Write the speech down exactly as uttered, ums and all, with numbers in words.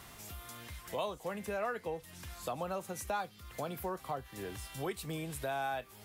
Well, according to that article, someone else has stacked twenty-four cartridges, which means that